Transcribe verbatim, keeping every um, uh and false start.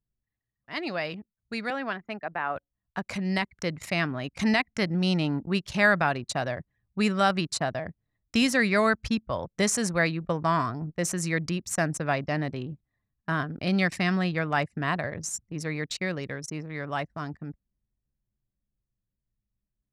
Anyway, we really want to think about a connected family. Connected meaning we care about each other. We love each other. These are your people. This is where you belong. This is your deep sense of identity. Um, in your family, your life matters. These are your cheerleaders. These are your lifelong companions.